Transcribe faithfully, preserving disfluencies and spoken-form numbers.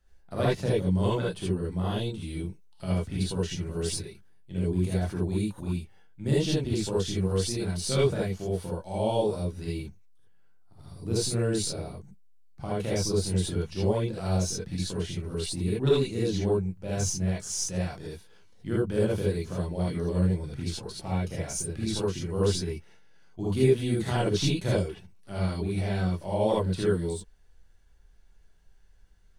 I'd like to take a moment to remind you of Peaceworks University. You know, week after week, we mention Peaceworks University, and I'm so thankful for all of the uh, listeners, uh, podcast listeners who have joined us at Peaceworks University. It really is your best next step. If you're benefiting from what you're learning on the Peaceworks podcast, the Peaceworks University will give you kind of a cheat code. Uh, we have all our materials